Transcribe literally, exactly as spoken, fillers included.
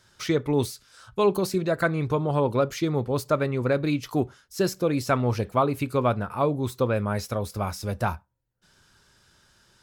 plus. Vlko si vďaka ním pomohol k lepšiemu postaveniu v rebríčku, cez ktorý sa môže kvalifikovať na augustové majstrovstvá sveta.